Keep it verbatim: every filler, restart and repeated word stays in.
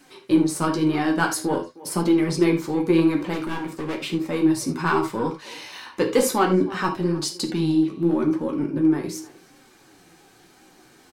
in Sardinia. That's what Sardinia is known for, being a playground of the rich and famous and powerful. But this one happened to be more important than most.